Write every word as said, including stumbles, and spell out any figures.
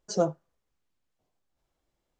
ça.